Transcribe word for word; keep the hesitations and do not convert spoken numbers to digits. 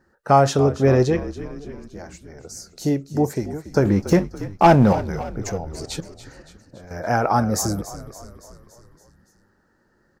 karşılık verecek ihtiyaç duyarız. Ki bu figür tabii ki anne oluyor birçoğumuz için. Eğer annesiz